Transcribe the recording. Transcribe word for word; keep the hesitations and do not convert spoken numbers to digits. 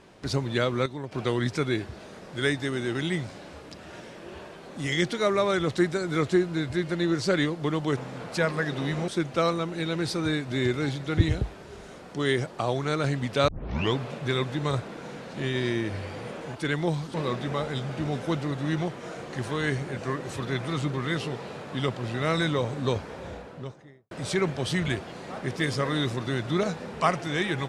Empezamos ya a hablar con los protagonistas de, de la I T B de Berlín. Y en esto que hablaba de los treinta, de los treinta, del treinta aniversario, bueno, pues charla que tuvimos sentada en la, en la mesa de, de Radio Sintonía, pues a una de las invitadas de la última, eh, tenemos la última, el último encuentro que tuvimos, que fue el Fuerteventura Su Progreso y los profesionales, los, los, los que hicieron posible este desarrollo de Fuerteventura, parte de ellos, ¿no?